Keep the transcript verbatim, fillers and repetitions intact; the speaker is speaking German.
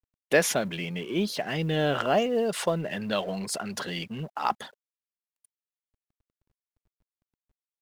Deshalb lehne ich eine Reihe von Änderungsanträgen ab.